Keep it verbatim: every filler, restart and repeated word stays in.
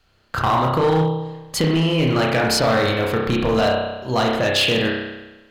comical to me, and like I'm sorry, you know, for people that like that shit or